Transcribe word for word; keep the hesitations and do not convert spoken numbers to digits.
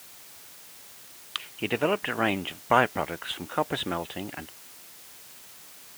He developed a range of by-products from copper smelting and